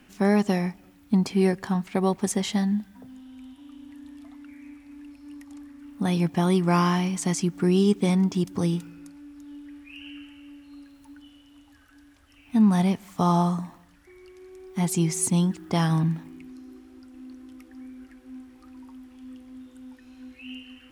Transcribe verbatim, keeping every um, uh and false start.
further into your comfortable position. Let your belly rise as you breathe in deeply, and let it fall as you sink down.